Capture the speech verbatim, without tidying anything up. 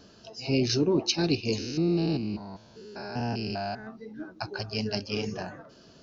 hejuru cyari hejuru yumuntu kandi akagendagenda